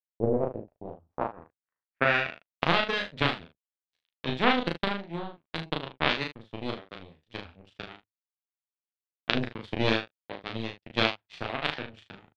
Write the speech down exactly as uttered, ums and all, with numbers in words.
فهذا جانب. الجانب الثاني اليوم أنت عليك مسؤولية وطنية تجاه المجتمع، عندك مسؤولية وطنية تجاه شرائح المجتمع،